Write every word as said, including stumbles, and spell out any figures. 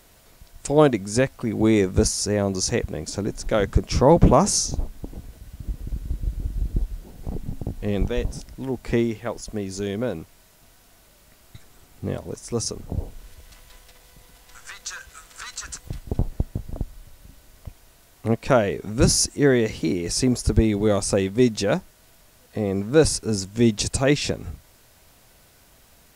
find exactly where this sound is happening. So let's go Control plus, and that little key helps me zoom in. Now let's listen. Okay, this area here seems to be where I say veggie, and this is vegetation.